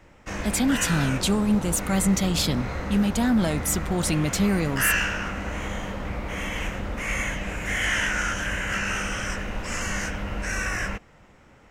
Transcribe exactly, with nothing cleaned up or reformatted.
At any time during this presentation, you may download supporting materials.